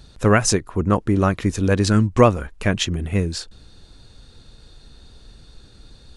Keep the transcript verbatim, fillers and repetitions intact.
Thoracic would not be likely to let his own brother catch him in his.